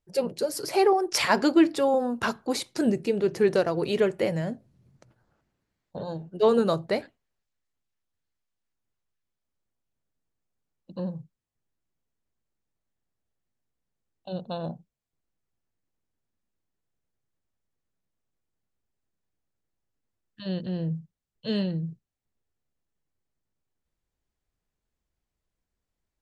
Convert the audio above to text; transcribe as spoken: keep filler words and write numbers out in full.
좀, 좀 새로운 자극을 좀 받고 싶은 느낌도 들더라고, 이럴 때는. 어, 너는 어때? 응, 응, 응. 응, 응, 응,